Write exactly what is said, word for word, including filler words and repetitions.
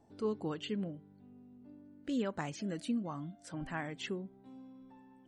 多国之母，必有百姓的君王从他而出。